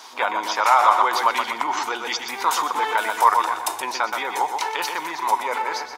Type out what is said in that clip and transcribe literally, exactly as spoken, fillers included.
que anunciará la West Marine Youth del Distrito Sur de California, en San Diego, este mismo viernes,